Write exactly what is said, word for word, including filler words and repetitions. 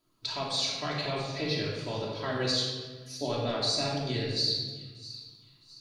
top strikeout pitcher for the Pirates for about seven years.